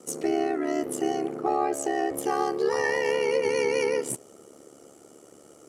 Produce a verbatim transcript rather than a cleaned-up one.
Spirits in corsets and lace.